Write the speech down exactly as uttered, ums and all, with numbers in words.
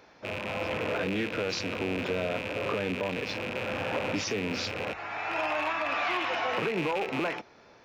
a new person called uh, Graham Bonnet. He sings Ringo Black.